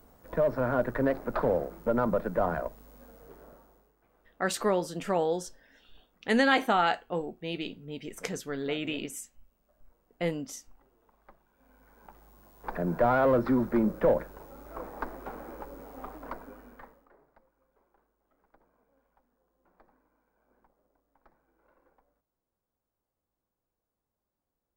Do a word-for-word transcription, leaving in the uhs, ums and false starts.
Tells her how to connect the call, the number to dial. Our scrolls and trolls. And then I thought, oh, maybe, maybe it's because we're ladies. And... And dial as you've been taught.